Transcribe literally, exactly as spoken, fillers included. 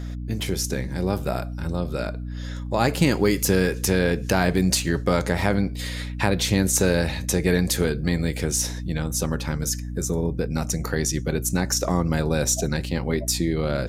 Interesting. I love that. I love that. Well, I can't wait to to dive into your book. I haven't had a chance to to get into it, mainly because, you know, summertime is is a little bit nuts and crazy, but it's next on my list, and I can't wait to uh,